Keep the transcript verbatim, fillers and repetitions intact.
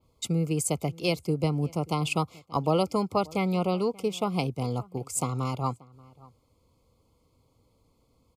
művészetek értő bemutatása a Balatonpartján nyaralók és a helyben lakók számára.